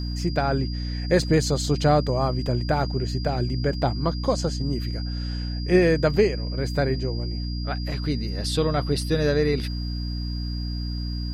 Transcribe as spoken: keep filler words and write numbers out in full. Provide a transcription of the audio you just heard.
tali è spesso associato a vitalità, curiosità, libertà. Ma cosa significa eh, davvero restare giovani? E quindi è solo una questione di avere il